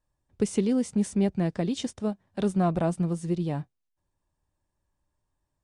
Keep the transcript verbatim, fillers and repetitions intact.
Поселилось несметное количество разнообразного зверья.